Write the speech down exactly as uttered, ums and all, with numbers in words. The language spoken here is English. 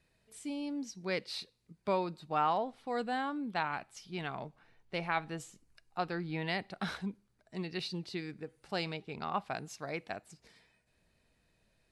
it seems, which bodes well for them that, you know, they have this other unit in addition to the playmaking offense, right? That's